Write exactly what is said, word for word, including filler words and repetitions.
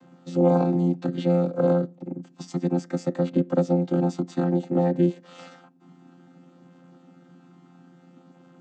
vizuální, takže v podstatě dneska se každý prezentuje na sociálních médiích.